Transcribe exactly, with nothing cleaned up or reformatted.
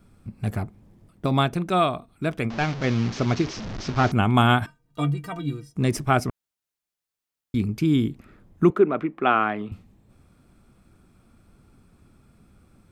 นะครับต่อมาท่านก็รับแต่งตั้งเป็นสมาชิกสภาสนามม้าตอนที่เข้าไปอยู่ในสภาหญิงที่ลุกขึ้นมาอภิปราย